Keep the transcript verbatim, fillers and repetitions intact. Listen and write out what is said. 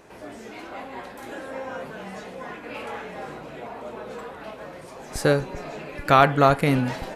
Sir card block అయింది.